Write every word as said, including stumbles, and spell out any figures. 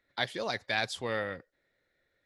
I feel like that's where